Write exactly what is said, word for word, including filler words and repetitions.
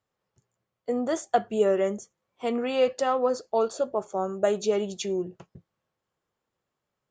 In this appearance, "Henrietta" was also performed by Jerry Juhl.